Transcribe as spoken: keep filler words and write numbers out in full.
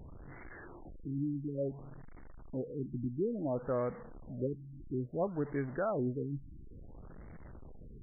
And like, at the beginning, I thought, what is up with this guy? He's a